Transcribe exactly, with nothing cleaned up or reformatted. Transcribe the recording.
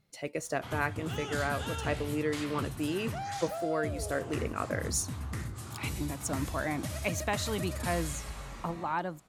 take a step back and figure out what type of leader you want to be before you start leading others. I think that's so important, especially because a lot of